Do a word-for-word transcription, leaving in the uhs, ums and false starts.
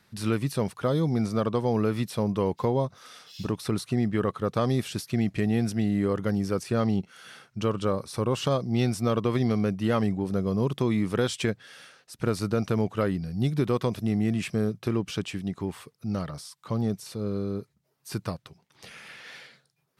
Z lewicą w kraju, międzynarodową lewicą dookoła, brukselskimi biurokratami, wszystkimi pieniędzmi i organizacjami George'a Sorosa, międzynarodowymi mediami głównego nurtu i wreszcie z prezydentem Ukrainy. Nigdy dotąd nie mieliśmy tylu przeciwników naraz. Koniec e, cytatu.